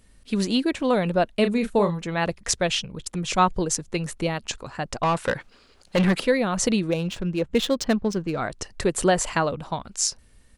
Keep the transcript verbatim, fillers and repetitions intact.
He was eager to learn about every form of dramatic expression which the metropolis of things theatrical had to offer, and her curiosity ranged from the official temples of the art to its less hallowed haunts.